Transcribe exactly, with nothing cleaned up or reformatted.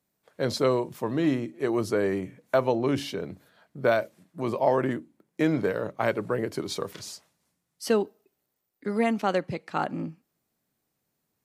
And so for me, it was a evolution that was already in there. I had to bring it to the surface. So your grandfather picked cotton.